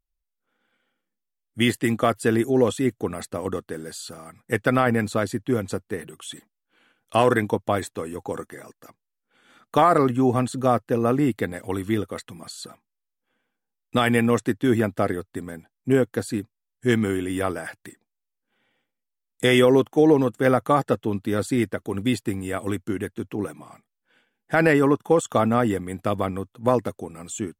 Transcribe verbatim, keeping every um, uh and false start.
Vistin katseli ulos ikkunasta odotellessaan, että nainen saisi työnsä tehdyksi. Aurinko paistoi jo korkealta. Karl Johans gaatella liikenne oli vilkastumassa. Nainen nosti tyhjän tarjottimen, nyökkäsi, hymyili ja lähti. Ei ollut kulunut vielä kahta tuntia siitä, kun Wistingiä oli pyydetty tulemaan. Hän ei ollut koskaan aiemmin tavannut valtakunnan syyttäjää.